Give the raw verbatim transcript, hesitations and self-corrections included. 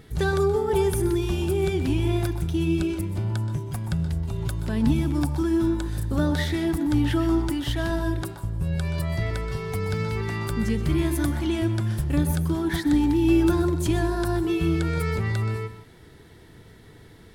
Резные ветки, по небу плыл волшебный желтый шар. Дед резал хлеб роскошными ломтями.